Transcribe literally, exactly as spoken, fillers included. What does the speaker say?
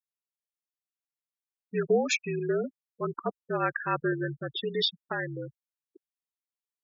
Bürostühle und Kopfhörerkabel sind natürliche Feinde.